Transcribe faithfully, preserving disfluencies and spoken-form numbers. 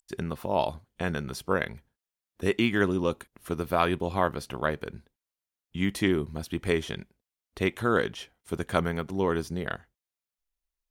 in the fall and in the spring. They eagerly look for the valuable harvest to ripen. You too must be patient. Take courage, for the coming of the Lord is near.